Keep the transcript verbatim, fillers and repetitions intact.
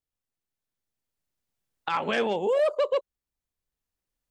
¡A huevo! ¡Uh!